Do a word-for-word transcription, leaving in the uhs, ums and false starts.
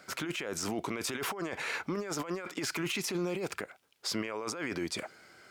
Включать звук на телефоне мне звонят исключительно редко. Смело завидуйте.